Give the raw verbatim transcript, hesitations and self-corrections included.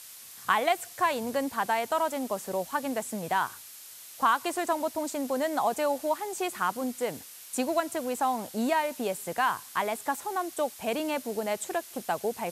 알래스카 인근 바다에 떨어진 것으로 확인됐습니다. 과학기술정보통신부는 어제 오후 한 시 사 분쯤 지구관측 위성 이알비에스가 알래스카 서남쪽 베링해 부근에 추락했다고 밝혔습니다.